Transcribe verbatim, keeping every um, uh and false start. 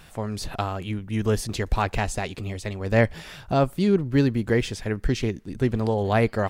platforms uh, you, you listen to your podcast at. You can hear us anywhere there. Uh, if you would really be gracious, I'd appreciate leaving a little like or a